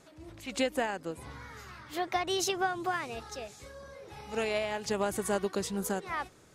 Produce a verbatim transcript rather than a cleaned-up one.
Și ce ți-ai adus? Jucării și bomboane, ce? Vroiai altceva să-ți aducă și nu ți-a...